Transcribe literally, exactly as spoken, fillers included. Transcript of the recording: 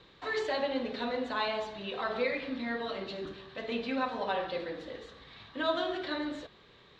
Number seven in the Cummins I S B are very comparable engines, but they do have a lot of differences. And although the Cummins